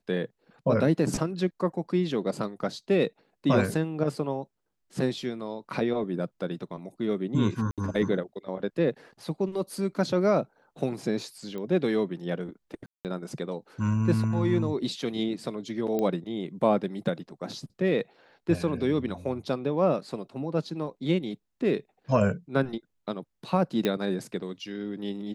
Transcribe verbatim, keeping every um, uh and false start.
て、まあ、はい。大体さんじゅっカ国以上が参加して、で、予はい。選がその先週の火曜日だったりとか木曜日うん、にうん、うん、2回ぐうん。らい行われて、そこの通過者が本戦出場で土曜日にやるって感じなんですけど、うーで、そういうのん。を一緒にその授業終わりにバーで見たりとかして、で、その土曜日のえ本ちゃんでは、その友達の家に行って、ー、はい。何人、あの、パーティーではないですけど、じゅうにん